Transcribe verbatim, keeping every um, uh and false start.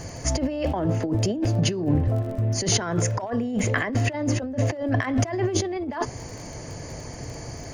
Passed away on fourteenth June. Sushant's colleagues and friends from the film and television industry